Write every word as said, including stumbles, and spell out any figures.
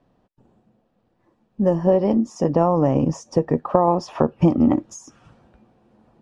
The hooded Sodoles took a cross for penitence.